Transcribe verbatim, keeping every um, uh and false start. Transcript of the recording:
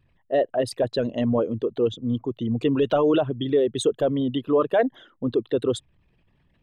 at ais kacang M Y untuk terus mengikuti. Mungkin boleh tahulah bila episod kami dikeluarkan untuk kita terus